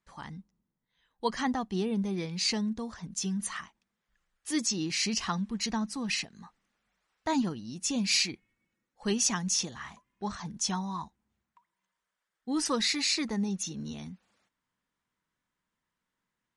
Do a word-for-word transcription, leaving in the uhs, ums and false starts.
团。我看到别人的人生都很精彩，自己时常不知道做什么，但有一件事，回想起来我很骄傲。无所事事的那几年，